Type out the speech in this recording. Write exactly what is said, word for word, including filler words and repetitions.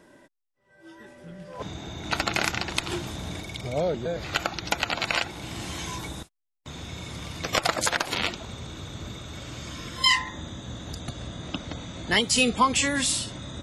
Oh, yeah. nineteen punctures.